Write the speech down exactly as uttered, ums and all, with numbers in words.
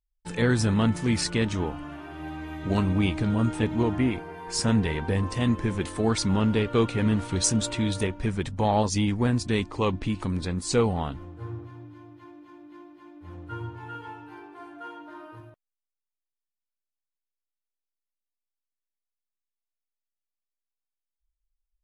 airs a monthly schedule. One week a month it will be: Sunday Ben ten Pivot Force, Monday Pokemon Fusims, Tuesday Pivot Ball Z, Wednesday Club Pikums, and so on.